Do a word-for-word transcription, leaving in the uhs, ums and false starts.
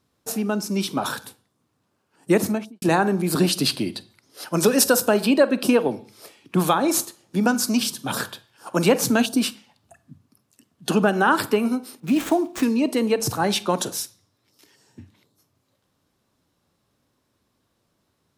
wie man es nicht macht. Jetzt möchte ich lernen, wie es richtig geht. Und so ist das bei jeder Bekehrung. Du weißt, wie man es nicht macht. Und jetzt möchte ich drüber nachdenken, wie funktioniert denn jetzt Reich Gottes?